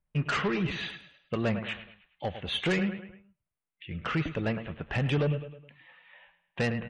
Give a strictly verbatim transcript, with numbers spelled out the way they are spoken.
increase the length of the string, if you increase the length of the pendulum, then